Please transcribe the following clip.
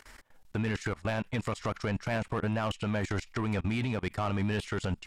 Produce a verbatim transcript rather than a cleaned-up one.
The Ministry of Land, Infrastructure and Transport announced the measures during a meeting of economy ministers on